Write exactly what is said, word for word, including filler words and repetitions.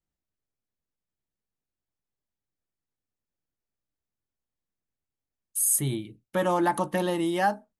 Sí, pero la coctelería